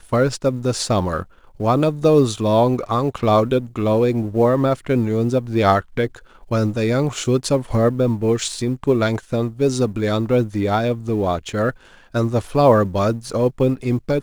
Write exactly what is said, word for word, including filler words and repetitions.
first of the summer, one of those long, unclouded, glowing, warm afternoons of the Arctic, when the young shoots of herb and bush seem to lengthen visibly under the eye of the watcher, and the flower buds open